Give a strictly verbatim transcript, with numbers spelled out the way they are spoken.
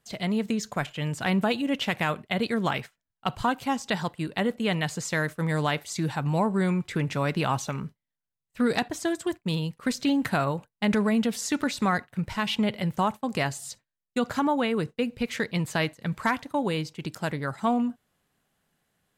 to any of these questions, I invite you to check out Edit Your Life, a podcast to help you edit the unnecessary from your life so you have more room to enjoy the awesome. Through episodes with me, Christine Koh, and a range of super smart, compassionate, and thoughtful guests, you'll come away with big picture insights and practical ways to declutter your home,